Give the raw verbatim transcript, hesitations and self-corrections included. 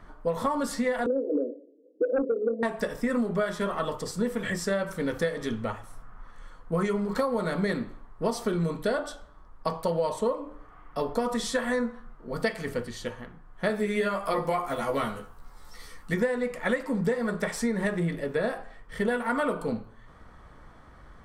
والخامس هي الأغلى، وأيضا لها تأثير مباشر على تصنيف الحساب في نتائج البحث، وهي مكونة من وصف المنتج، التواصل، أوقات الشحن، وتكلفة الشحن. هذه هي أربع العوامل. لذلك عليكم دائما تحسين هذه الأداء خلال عملكم.